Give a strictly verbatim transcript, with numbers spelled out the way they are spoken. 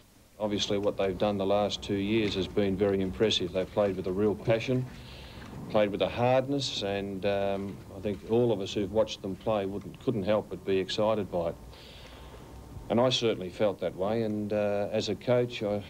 Obviously what they've done the last two years has been very impressive. They've played with a real passion, played with a hardness, and um, I think all of us who've watched them play wouldn't, couldn't help but be excited by it. And I certainly felt that way, and uh, as a coach, I,